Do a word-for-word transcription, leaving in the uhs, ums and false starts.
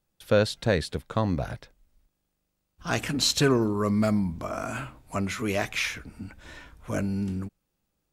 First taste of combat. I can still remember one's reaction when